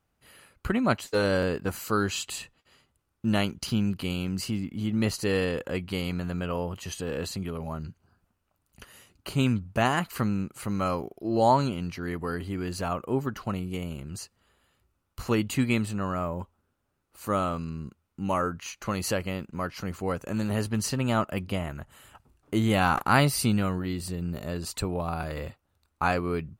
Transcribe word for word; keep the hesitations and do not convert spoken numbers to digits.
pretty much the the first nineteen games. He he'd missed a, a game in the middle, just a, a singular one. Came back from, from a long injury where he was out over twenty games, played two games in a row from March twenty-second, March twenty-fourth, and then has been sitting out again. Yeah, I see no reason as to why I would